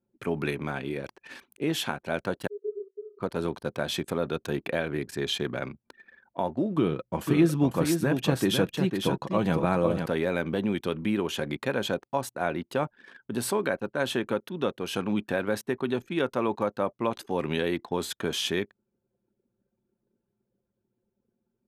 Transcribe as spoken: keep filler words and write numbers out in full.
problémáiért, és hátráltatják az oktatási feladataik elvégzésében. A Google, a Facebook, a Snapchat és a TikTok anyavállalatai ellen benyújtott bírósági kereset azt állítja, hogy a szolgáltatásaikat tudatosan úgy tervezték, hogy a fiatalokat a platformjaikhoz kössék,